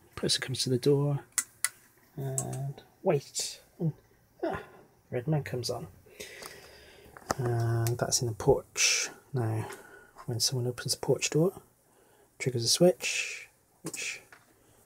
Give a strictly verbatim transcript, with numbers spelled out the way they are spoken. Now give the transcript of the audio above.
Person comes to the door and wait. And, ah, Red Man comes on. And that's in the porch. Now, when someone opens the porch door, triggers a switch, which